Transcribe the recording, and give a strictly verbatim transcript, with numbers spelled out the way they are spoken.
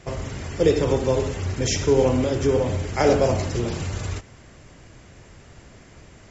وليتفضل مشكورا مأجورا على بركة الله.